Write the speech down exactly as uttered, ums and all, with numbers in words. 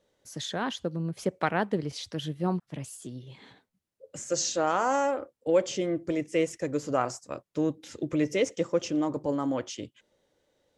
США, чтобы мы все порадовались, что живем в России? США очень полицейское государство. Тут у полицейских очень много полномочий.